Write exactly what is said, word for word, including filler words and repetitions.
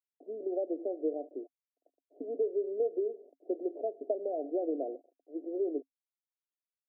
plus il aura de chances de rater. Si vous devez meubler, faites-le principalement en diagonale. Vous ouvrez une